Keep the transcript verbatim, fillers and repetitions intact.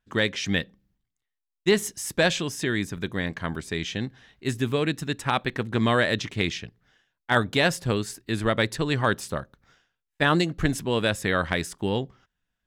Greg Schmidt. This special series of The Grand Conversation is devoted to the topic of Gemara education. Our guest host is Rabbi Tully Hartstark, founding principal of S A R High School,